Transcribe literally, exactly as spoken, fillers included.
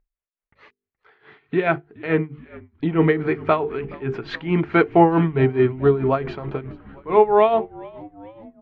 Yeah, and, you know, maybe they felt like it's a scheme fit for them. Maybe they really like something. But overall,